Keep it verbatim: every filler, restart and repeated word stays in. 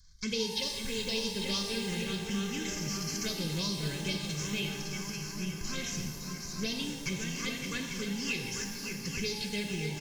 And they had just persuaded the robbers that it would be useless to struggle longer against the snake. And Parson, running as he hadn't run for years, appeared to their view.